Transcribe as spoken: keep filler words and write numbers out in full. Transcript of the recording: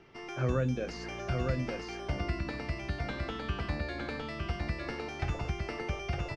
Horrendous. Horrendous.